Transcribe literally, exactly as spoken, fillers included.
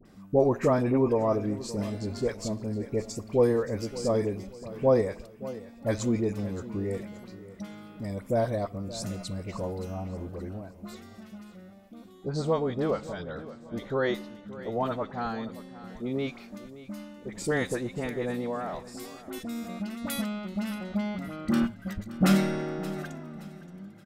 What we're trying to do with a lot of these things is get something that gets the player as excited to play it as we did when we were creating it. And if that happens, then it's Magic all the way around, everybody wins. This is what we do at Fender. We create a one-of-a-kind, unique experience that you can't get anywhere else.